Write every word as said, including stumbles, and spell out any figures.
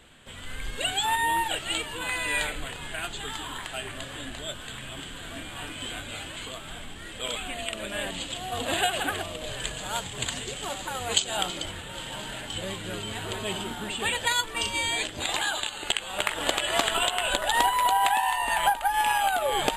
Thank you. Appreciate it. What about me?